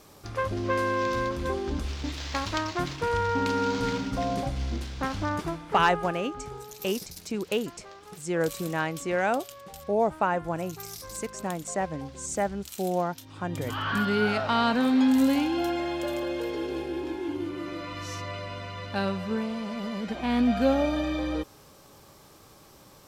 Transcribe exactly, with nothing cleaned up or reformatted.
five one eight, eight two eight, zero two nine zero or five one eight, six nine seven, seven four zero zero. The autumn leaves of red and gold